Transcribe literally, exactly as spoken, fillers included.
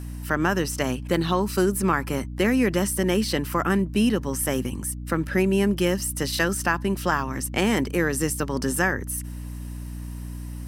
For Mother's Day, then Whole Foods Market. They're your destination for unbeatable savings. From premium gifts to show-stopping flowers and irresistible desserts.